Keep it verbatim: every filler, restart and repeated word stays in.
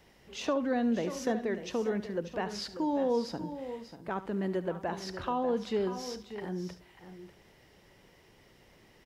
children. They sent their children to the best schools and got them into the best colleges. And